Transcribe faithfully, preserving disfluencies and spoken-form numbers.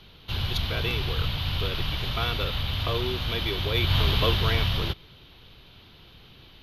just about anywhere. But if you can find a hose, maybe away from the boat ramp where the